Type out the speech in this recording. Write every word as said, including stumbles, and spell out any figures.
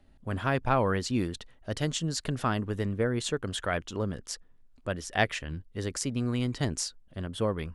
When high power is used, attention is confined within very circumscribed limits, but its action is exceedingly intense and absorbing.